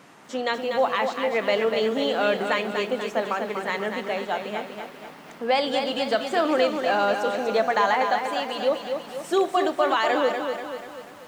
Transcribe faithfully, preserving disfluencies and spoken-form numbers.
चीना के वो एशले रेबेलो ने ही डिज़ाइन किए थे, जो सलमान के डिज़ाइनर भी कहे जाते हैं। वेल well, ये वीडियो जब से उन्होंने सोशल मीडिया पर डाला है तब से ये वीडियो सुपर डुपर वायरल हो रहा है।